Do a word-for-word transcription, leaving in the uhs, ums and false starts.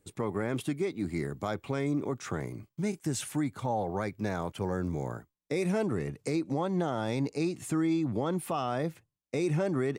programs to get you here by plane or train. Make this free call right now to learn more. eight hundred, eight one nine, eight three one five. eight hundred,